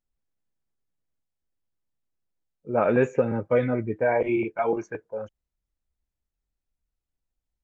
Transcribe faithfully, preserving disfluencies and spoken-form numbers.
لا لسه، انا الفاينل بتاعي في اول ستة.